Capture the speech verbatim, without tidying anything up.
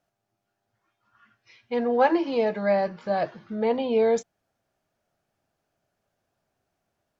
In one he had read that, many years